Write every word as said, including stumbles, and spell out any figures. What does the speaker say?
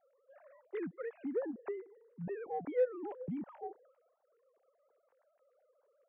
El presidente del gobierno dijo: